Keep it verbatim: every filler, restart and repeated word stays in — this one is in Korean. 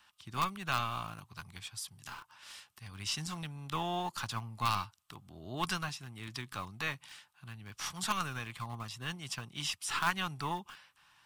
기도합니다 라고 남겨주셨습니다. 네, 우리 신숙님도 가정과 또 모든 하시는 일들 가운데 하나님의 풍성한 은혜를 경험하시는 이천이십사 년도